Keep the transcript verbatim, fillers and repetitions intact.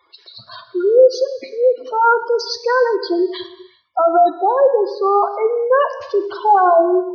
Recently found the skeleton of a dinosaur in Mexico.